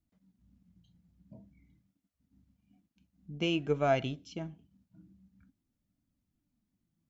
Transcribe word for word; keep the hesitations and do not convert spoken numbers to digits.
Да и говорите!